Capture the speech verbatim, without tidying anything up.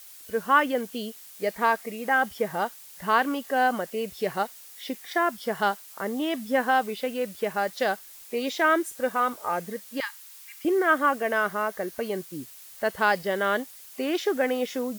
स्पृहायन्ति यथा क्रीडाभ्यः धार्मिकमतेभ्यः शिक्षाभ्यः अन्येभ्यः विषयेभ्यः च तेषां स्पृहाम् आधृत्य विभिन्नाः गणाः कल्पयन्ति तथा जनान् तेषु गणेषु